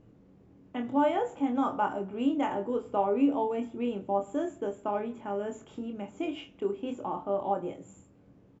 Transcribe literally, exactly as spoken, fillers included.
employers cannot but agree that a good story always reinforces the storyteller's key message to his or her audience